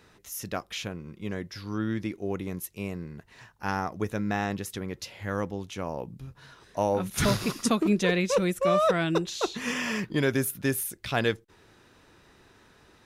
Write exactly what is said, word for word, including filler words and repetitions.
seduction, you know, drew the audience in uh, with a man just doing a terrible job of, of talking, talking dirty to his girlfriend. You know, this this kind of